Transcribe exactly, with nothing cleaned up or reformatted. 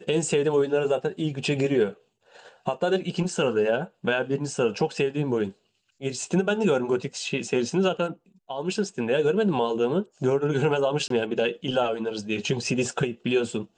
En sevdiğim oyunlara zaten ilk üçe giriyor. Hatta direkt ikinci sırada ya. Veya birinci sırada. Çok sevdiğim bir oyun. E, Steam'de ben de gördüm Gothic şey- serisini. Zaten almıştım Steam'de ya. Görmedin mi aldığımı? Görünür görmez almıştım yani bir daha illa oynarız diye. Çünkü C D'si kayıp biliyorsun.